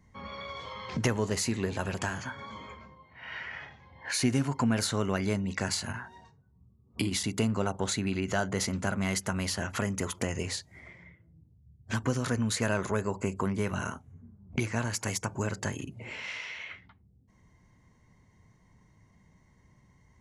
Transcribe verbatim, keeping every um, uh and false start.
Debo decirle la verdad. Si debo comer solo allí en mi casa, y si tengo la posibilidad de sentarme a esta mesa frente a ustedes, no puedo renunciar al ruego que conlleva llegar hasta esta puerta y...